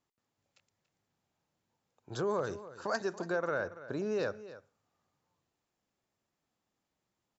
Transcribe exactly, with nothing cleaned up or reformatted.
джой хватит угорать привет